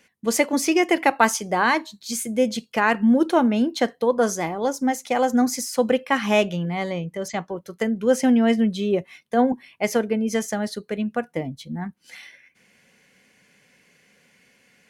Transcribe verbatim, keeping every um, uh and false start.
você consiga ter capacidade de se dedicar mutuamente a todas elas, mas que elas não se sobrecarreguem, né, Lê? Então, assim, ah, pô, tô tendo duas reuniões no dia, então essa organização é super importante, né?